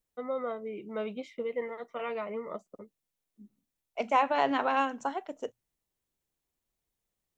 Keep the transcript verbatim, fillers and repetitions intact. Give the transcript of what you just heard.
هما ما, بي... ما بيجيش في بالي ان انا اتفرج عليهم اصلا. انت عارفه انا بقى انصحك